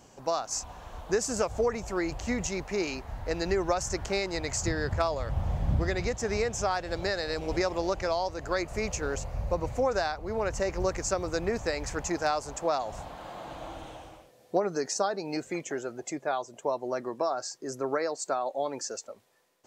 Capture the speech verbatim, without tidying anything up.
bus. This is a forty-three Q G P in the new Rustic Canyon exterior color. We're going to get to the inside in a minute and we'll be able to look at all the great features, but before that we want to take a look at some of the new things for two thousand twelve. One of the exciting new features of the two thousand twelve Allegro bus is the rail style awning system.